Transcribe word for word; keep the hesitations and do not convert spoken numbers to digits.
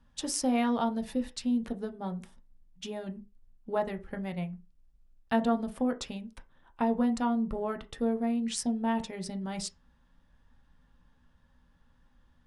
To sail on the fifteenth of the month, June, weather permitting. And on the fourteenth, I went on board to arrange some matters in my